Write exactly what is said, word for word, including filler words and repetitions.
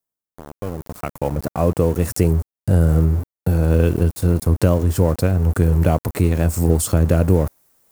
Want dan ga ik gewoon met de auto richting um, uh, het, het hotelresort. Hè, en dan kun je hem daar parkeren en vervolgens ga je daardoor.